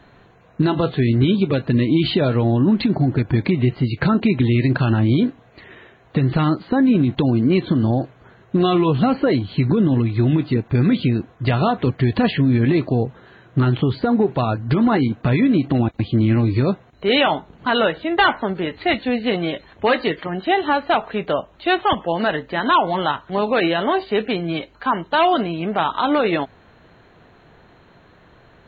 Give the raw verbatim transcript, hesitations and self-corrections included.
Number three, Nigi Batana Asia Ron, Lunting Conke Peki, the Kanke Glaring Kanai. Then Sunny Niton Nitsuno, Nalo Lasai, Higuno, Yumuti, Permihi, Jarato, Tutashu Yoleko, Nanso Sangopa, Drumai, Payuniton, Hiniro Yo. Deon, allo, Hinda from Bit, said Juzini, Boji, Tronchen has a credo, Cheson Bomer, Jana Wonla, Mogo Yalon Shepini, come down in Imba, Alloyon.